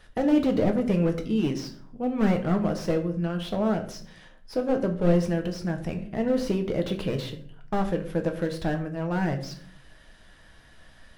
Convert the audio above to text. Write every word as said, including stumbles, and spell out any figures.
and they did everything with ease, one might almost say with nonchalance, so that the boys noticed nothing, and received education, often for the first time in their lives.